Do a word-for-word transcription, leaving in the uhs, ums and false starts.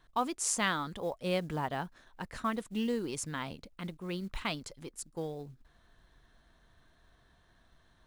Of its sound or air bladder, a kind of glue is made, and a green paint of its gall.